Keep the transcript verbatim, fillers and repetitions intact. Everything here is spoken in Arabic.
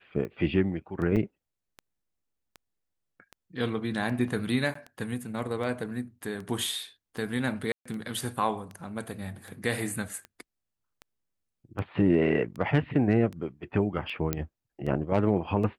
في في جيم يكون رايق. يلا بينا، عندي تمرينة تمرينة النهاردة بقى، تمرينة بوش، تمرينة بجد مش هتتعوض عامة يعني. جهز نفسك. بس بحس ان هي ب- بتوجع شويه، يعني بعد ما بخلص